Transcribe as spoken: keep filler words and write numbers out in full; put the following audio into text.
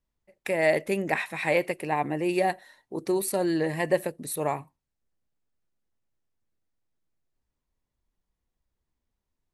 ك- تنجح في حياتك العملية وتوصل لهدفك بسرعة.